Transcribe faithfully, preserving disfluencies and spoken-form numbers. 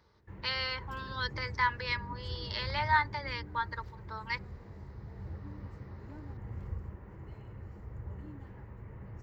Es un hotel también muy elegante de cuatro puntos